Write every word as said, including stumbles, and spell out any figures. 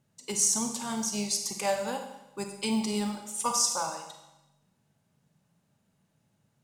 is sometimes used together with indium phosphide.